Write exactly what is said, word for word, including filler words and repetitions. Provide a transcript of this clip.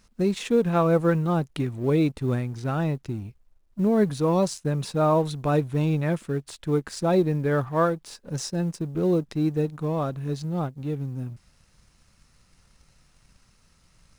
They should, however, not give way to anxiety, nor exhaust themselves by vain efforts to excite in their hearts a sensibility that God has not given them.